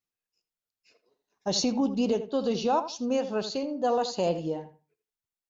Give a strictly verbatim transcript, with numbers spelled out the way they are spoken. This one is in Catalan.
Ha sigut director de jocs més recent de la sèrie.